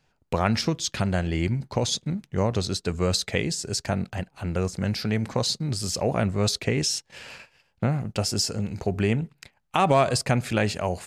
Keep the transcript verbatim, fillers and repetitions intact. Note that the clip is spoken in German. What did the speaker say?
Brandschutz kann dein Leben kosten. Ja, das ist der Worst Case. Es kann ein anderes Menschenleben kosten. Das ist auch ein Worst Case. Ja, das ist ein Problem. Aber es kann vielleicht auch